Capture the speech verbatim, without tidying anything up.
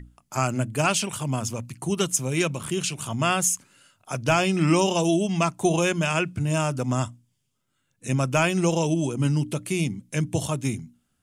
ההנהגה של חמאס והפיקוד הצבאי הבכיר של חמאס עדיין לא ראו מה קורה מעל פני האדמה. הם עדיין לא ראו, הם מנותקים, הם פוחדים.